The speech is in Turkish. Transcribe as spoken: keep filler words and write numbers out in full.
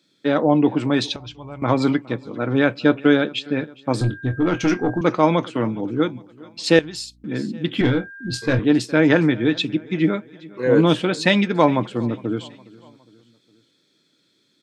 veya on dokuz Mayıs çalışmalarına hazırlık yapıyorlar veya tiyatroya işte hazırlık yapıyorlar. Çocuk okulda kalmak zorunda oluyor. Servis e, bitiyor. İster gel ister gelme diyor. Çekip gidiyor. Evet. Ondan sonra sen gidip almak zorunda kalıyorsun.